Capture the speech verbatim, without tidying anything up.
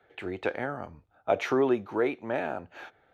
victory to Aram, a truly great man